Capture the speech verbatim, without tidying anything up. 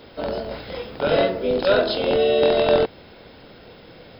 Let me touch you.